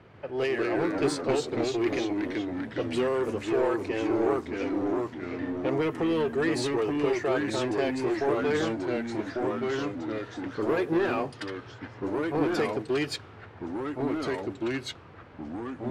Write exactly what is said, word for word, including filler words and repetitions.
Later, I want this open so we can, we can observe the fork and work it. I'm going to put a little grease where the push rod contacts the fork layer. But right now, I'm going to take the bleed. I'm going to take the bleeds.